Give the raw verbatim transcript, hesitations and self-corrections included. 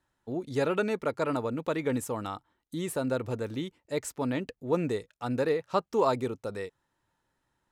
ನಾವು ಎರಡನೇ ಪ್ರಕರಣವನ್ನು ಪರಿಗಣಿಸೋಣ, ಈ ಸಂದರ್ಭದಲ್ಲಿ ಎಕ್ಸ್ಪೊನೆಂಟ್ ಒಂದೇ ಅಂದರೆ ಹತ್ತು ಆಗಿರುತ್ತದೆ.